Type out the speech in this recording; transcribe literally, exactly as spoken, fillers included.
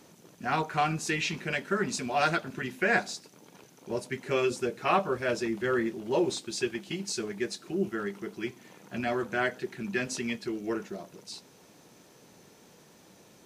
Now condensation can occur. And you say, well, that happened pretty fast. Well, it's because the copper has a very low specific heat, so it gets cooled very quickly, and now we're back to condensing into water droplets.